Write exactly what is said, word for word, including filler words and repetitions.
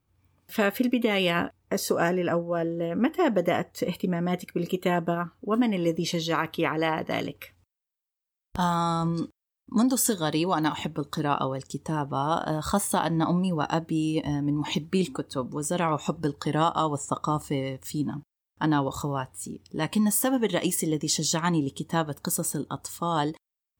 ففي البداية السؤال الأول، متى بدأت اهتماماتك بالكتابة ومن الذي شجعك على ذلك؟ منذ صغري وأنا أحب القراءة والكتابة، خاصة أن أمي وأبي من محبي الكتب وزرعوا حب القراءة والثقافة فينا أنا وأخواتي. لكن السبب الرئيسي الذي شجعني لكتابة قصص الأطفال